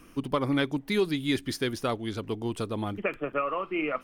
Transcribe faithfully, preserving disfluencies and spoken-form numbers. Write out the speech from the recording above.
του Παναθηναϊκού, τι οδηγίες πιστεύεις θα άκουγες από τον coach Αταμάν? Κοίταξε, θεωρώ ότι